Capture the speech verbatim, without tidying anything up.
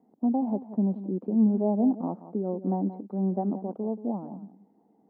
When they had finished eating, Noureddin asked the old man to bring them a bottle of wine.